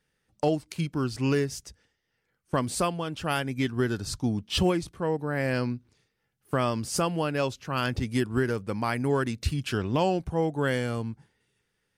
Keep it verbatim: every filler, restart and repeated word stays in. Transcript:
Oath Keepers list, from someone trying to get rid of the school choice program, from someone else trying to get rid of the minority teacher loan program.